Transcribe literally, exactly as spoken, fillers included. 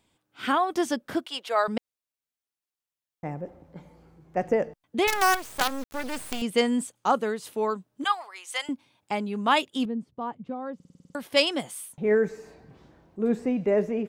How does a cookie jar make have it? That's it. There are some for the seasons, others for no reason, and you might even spot jars that are famous. Here's Lucy, Desi,